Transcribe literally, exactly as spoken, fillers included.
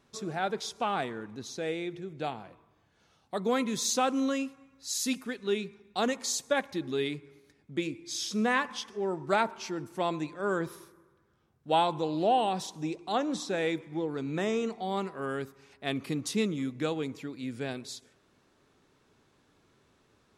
who have expired, the saved who've died, are going to suddenly, secretly, unexpectedly be snatched or raptured from the earth, while the lost, the unsaved, will remain on earth and continue going through events